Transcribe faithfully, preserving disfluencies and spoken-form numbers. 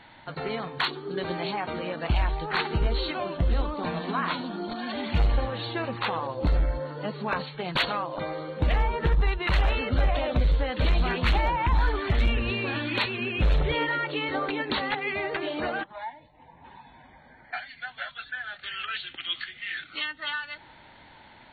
of them living the happily ever after. But see, that shit was built on a lie, so it should have fallen. That's why I stand tall. Baby, baby, baby, look at him and said, can you tell me? Did I get on your nerves? I ain't never ever said I've been in a relationship for no two years. You know what I'm saying?